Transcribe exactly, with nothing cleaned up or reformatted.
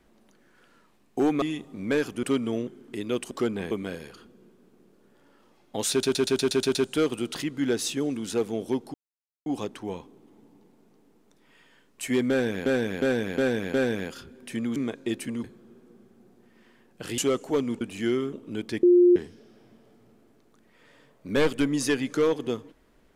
Ô Marie, mère de Thonon et notre connaître mère, en cette, cette, cette, cette heure de tribulation, nous avons recours à toi. Tu es mère, mère, mère, mère, tu nous aimes et tu nous... Ce à quoi nous, Dieu, ne t'écoute. Mère de miséricorde,